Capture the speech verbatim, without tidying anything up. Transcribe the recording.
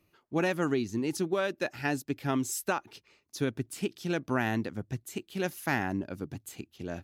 Whatever reason, it's a word that has become stuck to a particular brand of a particular fan of a particular